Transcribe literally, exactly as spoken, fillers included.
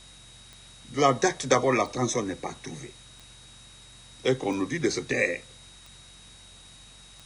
La date d'abord, l'abstention n'est pas trouvée. Et qu'on nous dit de se taire.